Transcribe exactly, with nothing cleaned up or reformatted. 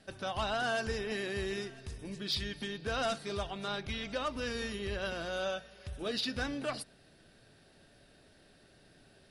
تعالي ومبشي في داخل أعماقي قضية وإيش ذنب